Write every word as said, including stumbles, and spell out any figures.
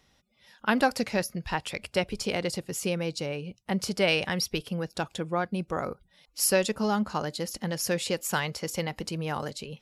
I'm Doctor Kirsten Patrick, Deputy Editor for C M A J, and today I'm speaking with Doctor Rodney Brough, Surgical Oncologist and Associate Scientist in Epidemiology.